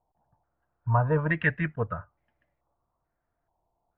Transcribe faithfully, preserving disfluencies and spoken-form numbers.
Μα δε βρήκε τίποτα.